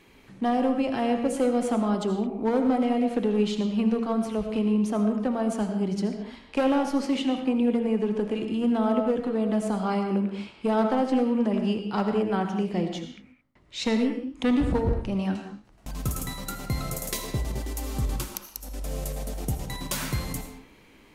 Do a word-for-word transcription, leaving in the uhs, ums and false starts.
Nairobi Ayyappa Seva സമാജവും world Malayali ഫെഡറേഷനും Hindu council of കെനിയും സംയുക്തമായി സഹകരിച്ച് Kerala association of കെനിയുടെ നേതൃത്വത്തിൽ ഈ നാലു പേർക്ക് വേണ്ട സഹായങ്ങളും യാത്രാചിലവും നൽകി അവരെ നാട്ടിലേക്ക് അയച്ചു. Sherry, twenty four Kenya.